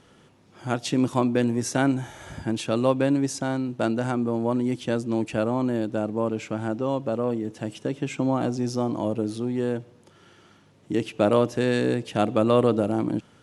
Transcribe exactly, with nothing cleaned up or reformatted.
هرچی میخوام بنویسن انشالله بنویسن. بنده هم به عنوان یکی از نوکران دربار شهدا برای تک تک شما عزیزان آرزوی یک برات کربلا را دارم.